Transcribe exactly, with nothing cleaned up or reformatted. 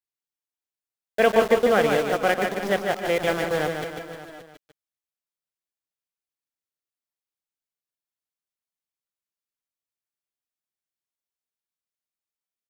Pero ¿por qué tú lo harías? O sea, ¿para qué tú quisieras leer la mente de la gente?